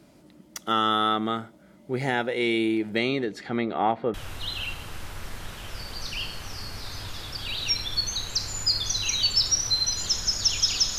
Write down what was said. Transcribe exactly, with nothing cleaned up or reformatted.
Um, we have a vein that's coming off of